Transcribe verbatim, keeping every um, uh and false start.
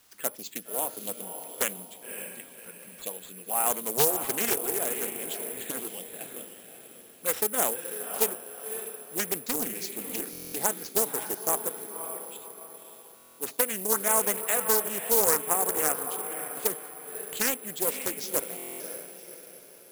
cut these people off and let them spend, you know, themselves in the wild in the world immediately. I never like that. And I said, no. I said, we've been doing this for years. We have this welfare state propped up for years. We're spending more now than ever before, and poverty hasn't changed. I said, can't you just take a step back